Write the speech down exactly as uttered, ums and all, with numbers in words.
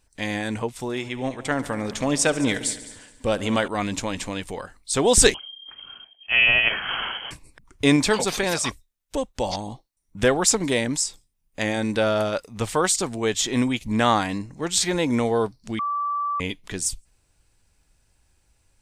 and hopefully he won't return for another twenty-seven years, but he might run in twenty twenty-four. So we'll see. In terms of fantasy football, there were some games, and uh, the first of which in week nine, we're just going to ignore week eight because